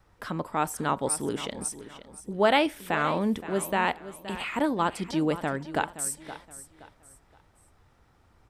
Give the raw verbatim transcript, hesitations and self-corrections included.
come across novel solutions. What I found was that it had a lot to do with our guts.